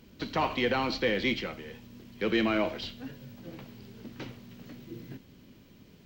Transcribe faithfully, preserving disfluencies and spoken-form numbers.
To talk to you downstairs, each of you. He'll be in my office.